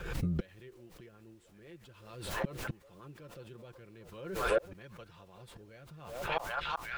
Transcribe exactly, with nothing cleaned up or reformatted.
بحر اوقیانوس میں جہاز پر طوفان کا تجربہ کرنے پر میں بدحواس ہو گیا تھا۔